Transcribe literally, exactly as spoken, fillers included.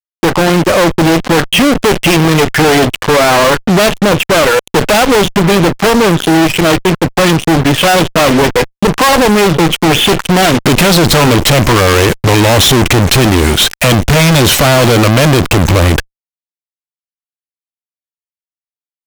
They're going to open it for two fifteen-minute periods per hour. That's much better. If that was to be the permanent solution, I think the plaintiffs would be satisfied with it. The problem is it's for six months. Because it's only temporary, the lawsuit continues, and Payne has filed an amended complaint